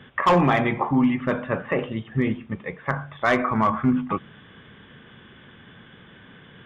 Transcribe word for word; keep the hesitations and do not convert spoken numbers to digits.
Kaum eine Kuh liefert tatsächlich Milch mit exakt drei Komma fünf Prozent.